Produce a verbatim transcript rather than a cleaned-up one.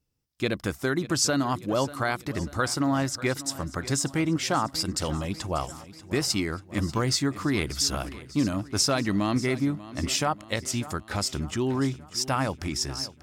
Get up to thirty percent off well-crafted and personalized gifts from participating shops until May twelfth. This year, embrace your creative side. You know, the side your mom gave you, and shop Etsy for custom jewelry, style pieces,